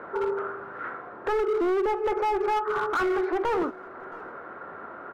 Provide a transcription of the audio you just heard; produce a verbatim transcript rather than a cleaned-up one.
তুমি কি দেখতে চাইছো আমরা সেটা